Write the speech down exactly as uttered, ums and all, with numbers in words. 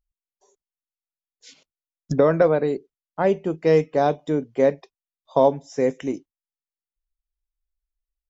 Don't worry, I took a cab to get home safely.